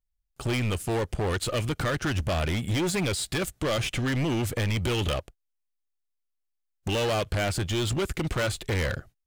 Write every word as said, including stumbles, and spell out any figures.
Clean the four ports of the cartridge body using a stiff brush to remove any buildup. Blow out passages with compressed air.